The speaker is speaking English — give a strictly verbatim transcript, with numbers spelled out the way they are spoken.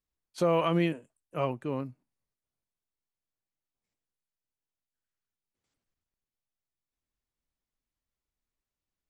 So, I mean, oh, go on.